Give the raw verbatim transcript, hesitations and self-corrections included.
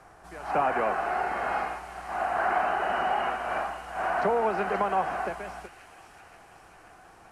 Stadion. Tore sind immer noch der beste.